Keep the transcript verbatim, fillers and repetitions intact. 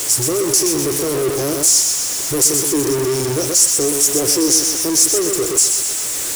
nineteen mechanical parts, this including the nuts, bolts, washers and spring kits.